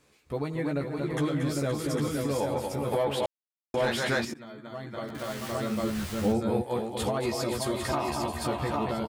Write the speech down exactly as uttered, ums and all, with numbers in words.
But when you're going to glue yourself to the floor, to the whilst whilst dressed, or, or, or tie yourself to a car so people don't